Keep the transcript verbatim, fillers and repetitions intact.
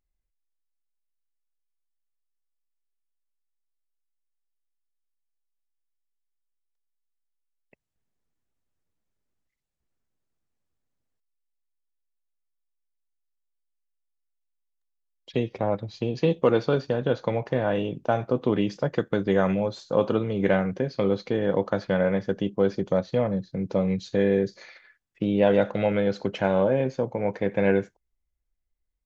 Sí, claro, sí, sí, por eso decía yo, es como que hay tanto turista que pues digamos otros migrantes son los que ocasionan ese tipo de situaciones. Entonces, sí había como medio escuchado eso, como que tener